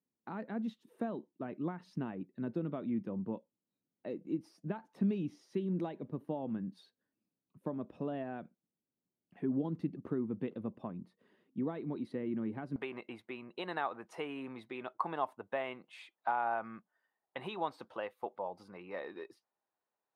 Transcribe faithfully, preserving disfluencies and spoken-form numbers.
I, I just felt like last night, and I don't know about you, Dom, but it's that to me seemed like a performance from a player who wanted to prove a bit of a point. You're right in what you say. You know, he hasn't been. He's been in and out of the team. He's been coming off the bench, um, and he wants to play football, doesn't he? It's,